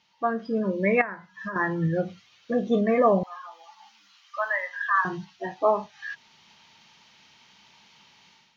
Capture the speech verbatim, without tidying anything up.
บางทีหนูไม่อยากทานหรือแบบมันกินไม่ลงอะค่ะก็เลยข้ามแต่ก็